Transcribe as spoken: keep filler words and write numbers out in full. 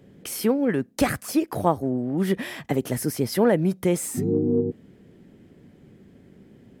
Le quartier Croix-Rouge avec l'association La Mutesse.